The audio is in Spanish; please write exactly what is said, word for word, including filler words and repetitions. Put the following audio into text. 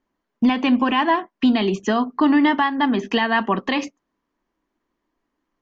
La temporada finalizó con una banda mezclada por tres.